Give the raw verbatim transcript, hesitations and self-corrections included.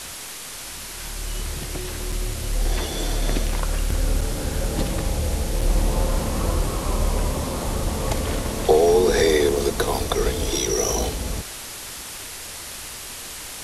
All hail the conquering hero.